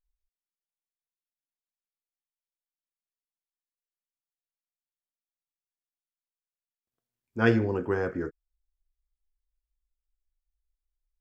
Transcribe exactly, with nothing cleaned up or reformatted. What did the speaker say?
Now you want to grab your